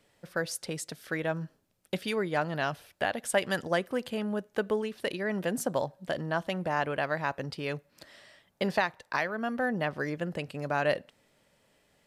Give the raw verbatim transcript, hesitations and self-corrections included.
Your first taste of freedom. If you were young enough, that excitement likely came with the belief that you're invincible, that nothing bad would ever happen to you. In fact, I remember never even thinking about it.